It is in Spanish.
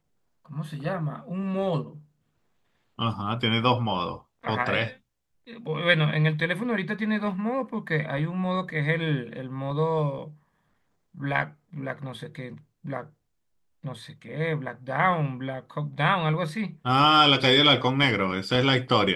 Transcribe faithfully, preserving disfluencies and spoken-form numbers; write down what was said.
¿cómo se llama? Un modo. Ajá, tiene dos modos, o Ajá, tres. eh, eh, bueno, en el teléfono ahorita tiene dos modos porque hay un modo que es el, el modo Black, Black no sé qué, Black no sé qué, Black Down, Black Hawk Down, algo así. Ah, la caída del halcón negro, esa es la historia.